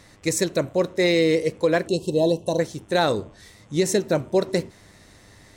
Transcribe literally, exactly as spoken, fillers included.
que es el transporte escolar que en general está registrado, y es el transporte